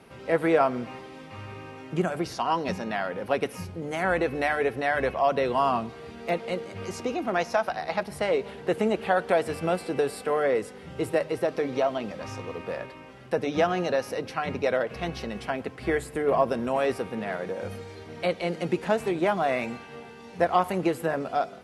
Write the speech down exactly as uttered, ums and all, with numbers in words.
Every, um, you know, every song is a narrative. Like, it's narrative, narrative, narrative all day long. And, and speaking for myself, I have to say, the thing that characterizes most of those stories is that, is that they're yelling at us a little bit. That they're yelling at us and trying to get our attention and trying to pierce through all the noise of the narrative. And, and, and because they're yelling, that often gives them a,